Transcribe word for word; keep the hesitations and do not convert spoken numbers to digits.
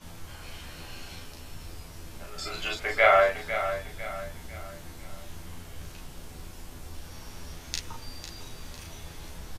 This is just a guide, a guide, a guide, a guide.